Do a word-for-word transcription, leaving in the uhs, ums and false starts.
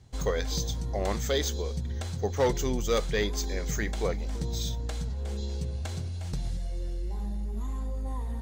Quest on Facebook for Pro Tools updates and free plugins.